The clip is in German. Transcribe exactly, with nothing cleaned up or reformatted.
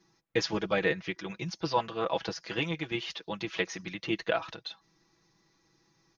Es wurde bei der Entwicklung insbesondere auf das geringe Gewicht und die Flexibilität geachtet.